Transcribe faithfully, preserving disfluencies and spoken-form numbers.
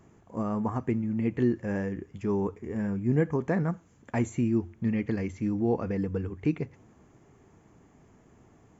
वहाँ पे न्यूनेटल जो यूनिट होता है ना, आईसीयू, न्यूनेटल आईसीयू, वो अवेलेबल हो। ठीक है,